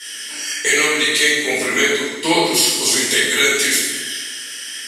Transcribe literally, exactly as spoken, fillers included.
Em nome de quem cumprimento todos os integrantes